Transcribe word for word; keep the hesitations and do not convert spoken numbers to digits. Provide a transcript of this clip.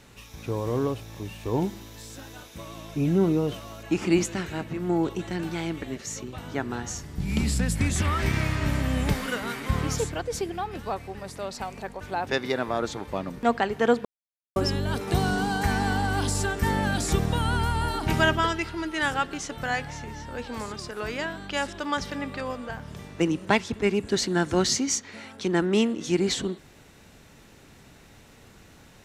Και ο ρόλος που ζω είναι ο γιος μου. Η Χρήστα, αγάπη μου, ήταν μια έμπνευση για μας. Είσαι στη ζωή μου, είσαι η πρώτη συγγνώμη που ακούμε στο soundtrack of Love. Φεύγει ένα βάρος από πάνω μου. Είναι ο καλύτερος μπ***ος. Τι παραπάνω δείχνουμε την αγάπη σε πράξεις, όχι μόνο σε λόγια, και αυτό μας φέρνει πιο κοντά. Δεν υπάρχει περίπτωση να δώσεις και να μην γυρίσουν